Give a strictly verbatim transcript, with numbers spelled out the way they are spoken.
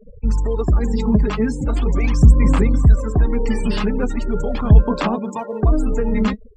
Bro, das einzig Gute ist, dass du wenigstens nicht singst. Es ist damit nicht so schlimm, dass ich ne Bunker auf und habe. Warum machst du denn die mit?